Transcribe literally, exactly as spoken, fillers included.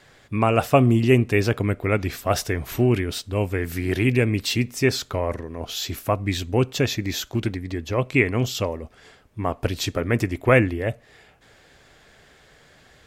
ma la famiglia intesa come quella di Fast and Furious, dove virili amicizie scorrono, si fa bisboccia e si discute di videogiochi e non solo, ma principalmente di quelli, eh.